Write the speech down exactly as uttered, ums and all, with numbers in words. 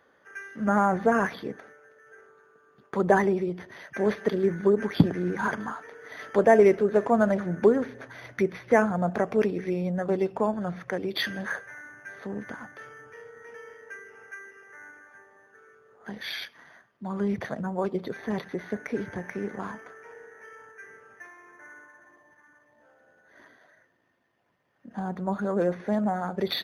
на захід, подалі від пострілів, вибухів і гармат, подалі від узаконених вбивств під стягами прапорів і невиліковно скалічених солдат. Лиш молитви наводять у серці сякий такий лад. Над могилою сина в річ